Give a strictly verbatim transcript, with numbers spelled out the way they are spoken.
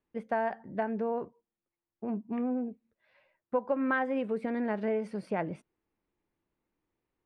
le está dando un, un poco más de difusión en las redes sociales.